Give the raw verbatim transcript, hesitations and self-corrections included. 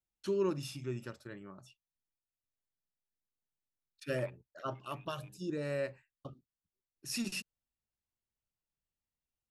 solo di sigle di cartoni animati. Cioè, a, a partire... Sì, sì,